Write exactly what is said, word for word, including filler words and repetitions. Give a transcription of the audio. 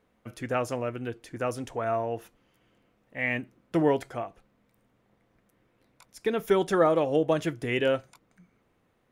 two thousand eleven to two thousand twelve, and the World Cup. It's going to filter out a whole bunch of data